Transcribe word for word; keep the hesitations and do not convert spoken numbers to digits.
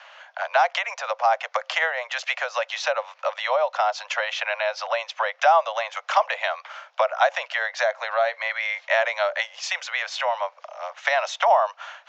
Uh, not getting to the pocket, but carrying just because, like you said, of, of the oil concentration, and as the lanes break down, the lanes would come to him. But I think you're exactly right. Maybe adding a, he seems to be a storm of, a fan of Storm,